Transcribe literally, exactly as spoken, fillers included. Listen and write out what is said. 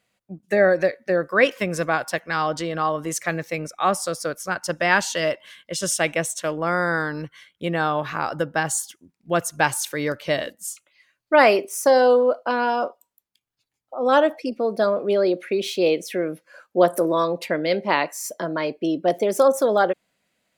there, there, there are great things about technology and all of these kind of things also. So it's not to bash it. It's just, I guess, to learn, you know, how the best, what's best for your kids. Right. So uh, a lot of people don't really appreciate sort of what the long-term impacts uh, might be, but there's also a lot of